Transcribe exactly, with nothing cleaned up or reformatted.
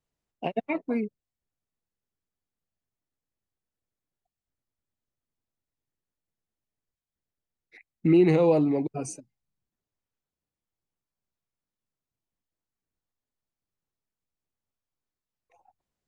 Exactly. مين هو اللي موجود على الساحه؟